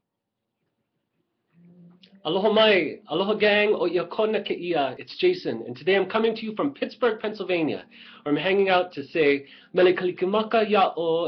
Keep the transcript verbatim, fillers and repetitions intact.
Aloha mai, aloha gang, o ia kona ke ia. It's Jason, and today I'm coming to you from Pittsburgh, Pennsylvania, where I'm hanging out to say Mele Kalikimaka Ya'o